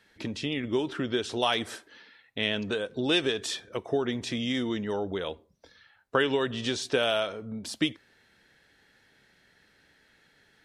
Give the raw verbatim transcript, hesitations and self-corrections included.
continue to go through this life and uh, live it according to you and your will. Pray, Lord, you just uh, speak